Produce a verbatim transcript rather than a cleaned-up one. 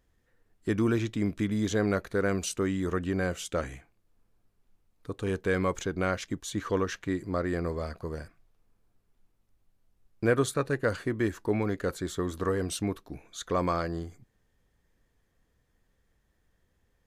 Je důležitým pilířem, na kterém stojí rodinné vztahy. Toto je téma přednášky psycholožky Marie Novákové. Nedostatek a chyby v komunikaci jsou zdrojem smutku, zklamání,